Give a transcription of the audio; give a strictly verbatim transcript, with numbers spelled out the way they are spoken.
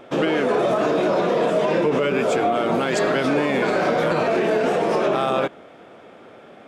Pobedit će najspremniji.